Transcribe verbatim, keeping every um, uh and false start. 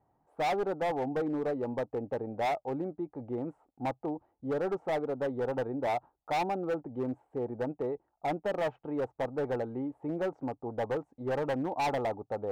ಸಾವಿರದ ಒಂಬೈನೂರ ಎಂಬತ್ತೆಂಟರಿಂದ Olympic games ಮತ್ತು ಎರಡು ಸಾವಿರದ ಎರಡರಿಂದ ಕಾಮನ್ವೆಲ್ತ್ ಗೇಮ್ಸ್ ಸೇರಿದಂತೆ ಅಂತಾರಾಷ್ಟ್ರೀಯ ಸ್ಪರ್ಧೆಗಳಲ್ಲಿ ಸಿಂಗಲ್ಸ್ ಮತ್ತು ಡಬಲ್ಸ್ ಎರಡನ್ನೂ ಆಡಲಾಗುತ್ತದೆ.